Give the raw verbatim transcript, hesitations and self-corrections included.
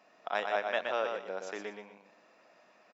I I met her in the sailing